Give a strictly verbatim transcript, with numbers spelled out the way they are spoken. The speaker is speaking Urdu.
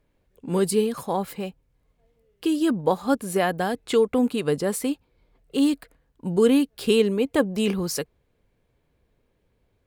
مجھے خوف ہے کہ یہ بہت زیادہ چوٹوں کی وجہ سے ایک برے کھیل میں تبدیل ہو سکتی ہے۔